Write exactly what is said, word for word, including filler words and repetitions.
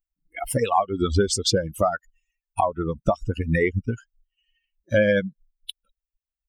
ja, veel ouder dan zestig zijn, vaak ouder dan tachtig en negentig. Uh,